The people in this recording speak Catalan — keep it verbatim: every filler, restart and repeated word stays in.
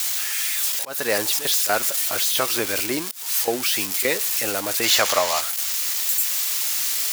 Quatre anys més tard, als Jocs de Berlín, fou cinquè en la mateixa prova.